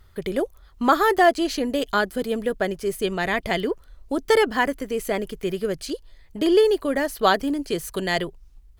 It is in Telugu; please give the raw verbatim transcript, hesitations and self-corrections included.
ఒకటిలో మహాదాజీ షిండే ఆధ్వర్యంలో పనిచేసే మరాఠాలు ఉత్తర భారతదేశానికి తిరిగి వచ్చి ఢిల్లీని కూడా స్వాధీనం చేసుకున్నారు.